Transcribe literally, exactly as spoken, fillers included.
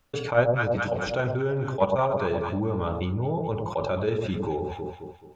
Möglichkeiten sind die Tropfsteinhöhlen Grotta del Bue Marino und Grotta del Fico.